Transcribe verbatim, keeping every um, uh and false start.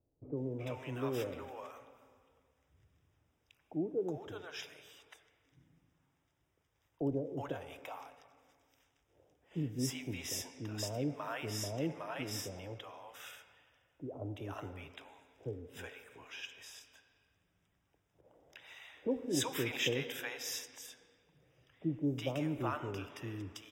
Dummen verloren. Gut oder, Gut oder schlecht? Oder egal? Oder egal. Sie wissen, Sie wissen dass, dass die meisten, die meisten im Dorf die Anbetung, die Anbetung völlig, völlig wurscht ist. So viel, so viel steht fest, die gewandelte, die